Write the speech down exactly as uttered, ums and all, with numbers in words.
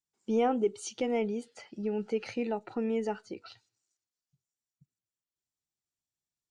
Bien des psychanalystes y ont écrit leurs premiers articles.